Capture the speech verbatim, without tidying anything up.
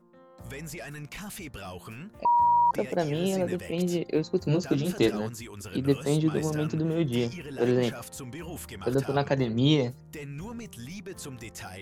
Wenn Sie einen Kaffee brauchen, pra mim, ela depende. Eu escuto música o dia inteiro, né? E depende do momento do meu dia. Por exemplo, quando eu tô na academia.